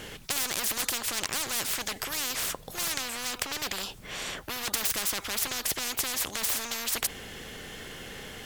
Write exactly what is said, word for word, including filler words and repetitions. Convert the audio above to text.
and is looking for an outlet for the grief or an overall community. We will discuss our personal experiences, listeners' experiences,